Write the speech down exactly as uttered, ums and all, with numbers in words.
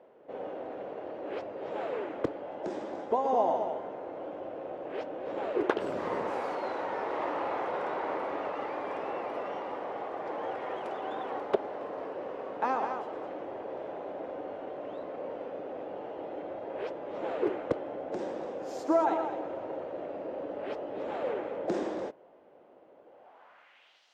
Ball. Out. Strike.